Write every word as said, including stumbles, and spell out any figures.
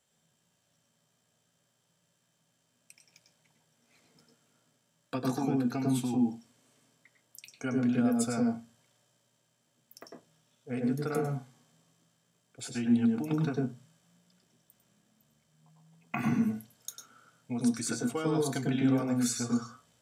Подходит к концу компиляция эдитора. Последние пункты. Вот список файлов, скомпилированных всех